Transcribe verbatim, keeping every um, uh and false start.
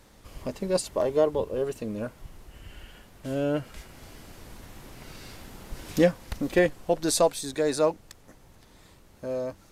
I think that's I got about everything there. Uh, yeah, okay, hope this helps you guys out. Uh,